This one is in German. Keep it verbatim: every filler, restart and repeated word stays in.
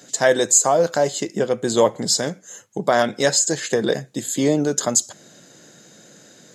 teile zahlreiche ihrer Besorgnisse, wobei an erster Stelle die fehlende Transparenz